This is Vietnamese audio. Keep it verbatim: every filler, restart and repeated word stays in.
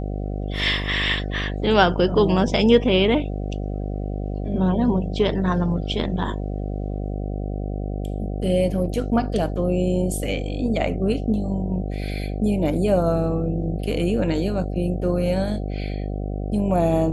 Nhưng mà cuối cùng nó sẽ như thế đấy. Nói là một chuyện là là một chuyện bạn. Ok, thôi trước mắt là tôi sẽ giải quyết như như nãy giờ cái ý của nãy giờ bà khuyên tôi á, nhưng mà